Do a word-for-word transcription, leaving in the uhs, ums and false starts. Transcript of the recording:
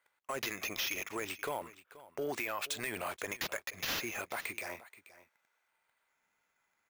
I didn't think she had really gone. All the afternoon I'd been expecting to see her back again.